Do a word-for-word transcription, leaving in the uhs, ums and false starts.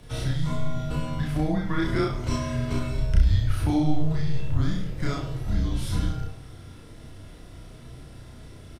See, before we break up, before we break up, we'll sit